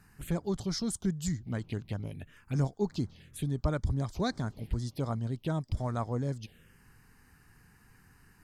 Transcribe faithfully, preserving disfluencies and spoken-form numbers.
faire autre chose que du Michael Kamen. Alors ok, ce n'est pas la première fois qu'un compositeur américain prend la relève du